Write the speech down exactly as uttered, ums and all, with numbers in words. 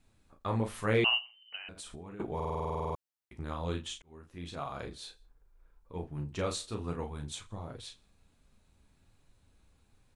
I'm afraid that's what it was, acknowledged Dorothy's eyes, opened just a little in surprise.